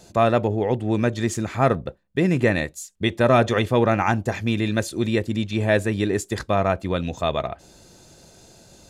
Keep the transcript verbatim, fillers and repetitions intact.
طالبه عضو مجلس الحرب بيني جانتس بالتراجع فورا عن تحميل المسؤولية لجهازي الاستخبارات والمخابرات.